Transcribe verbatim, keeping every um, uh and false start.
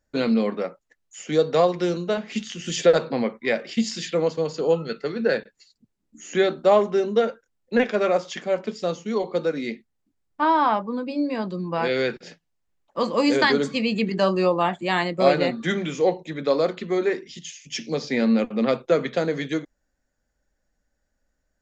Önemli orada. Suya daldığında hiç su sıçratmamak. Ya hiç sıçraması olmuyor tabii de. Suya daldığında ne kadar az çıkartırsan suyu o kadar iyi. Aa, bunu bilmiyordum bak. Evet. O, o Evet yüzden öyle çivi gibi dalıyorlar yani böyle. aynen dümdüz ok gibi dalar ki böyle hiç su çıkmasın yanlardan. Hatta bir tane video